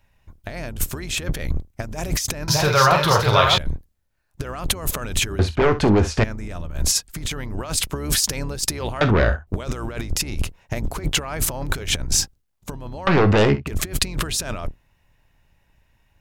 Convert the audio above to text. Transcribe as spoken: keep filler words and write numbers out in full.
and free shipping, and that extends that to their extends outdoor collection. Their outdoor furniture is built to withstand the elements, featuring rust-proof stainless steel hardware, weather-ready teak, and quick-dry foam cushions. For Memorial Day, get fifteen percent off.